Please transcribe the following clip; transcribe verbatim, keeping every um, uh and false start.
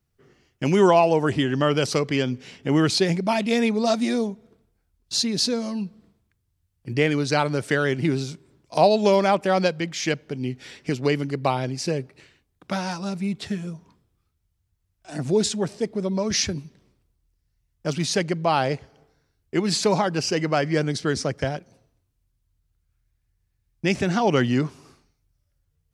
And we were all over here. Remember this, Opie? And, and we were saying, goodbye, Danny. We love you. See you soon. And Danny was out on the ferry, and he was all alone out there on that big ship, and he, he was waving goodbye. And he said, goodbye, I love you too. And our voices were thick with emotion as we said goodbye. It was so hard to say goodbye if you had an experience like that. Nathan, how old are you?